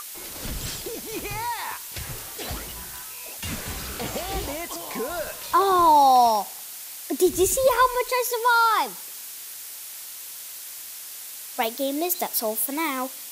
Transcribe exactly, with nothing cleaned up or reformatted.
And it's good. Oh, did you see how much I survived? Right, gamers, that's all for now.